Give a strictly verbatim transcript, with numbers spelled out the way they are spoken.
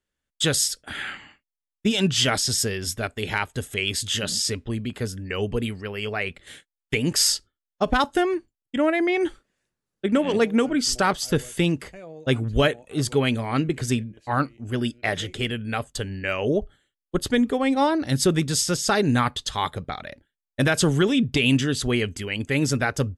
just the injustices that they have to face just simply because nobody really like thinks about them. You know what I mean? Like no, like nobody stops to think like what is going on because they aren't really educated enough to know what's been going on. And so they just decide not to talk about it. And that's a really dangerous way of doing things. And that's a